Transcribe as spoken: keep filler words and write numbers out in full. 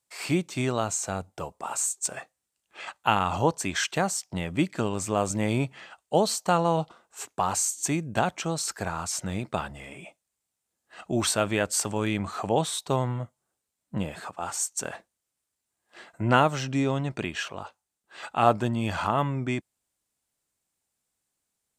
Chytila sa do pasce. A hoci šťastne vyklzla z nej, ostalo v pasci dačo z krásnej panej. Už sa viac svojím chvostom nechvasce. Navždy oň prišla a dni hanby